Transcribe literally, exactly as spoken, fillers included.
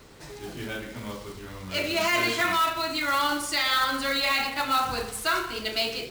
If you had to come up with your own... If you had to come up with your own sounds, or you had to come up with something to make it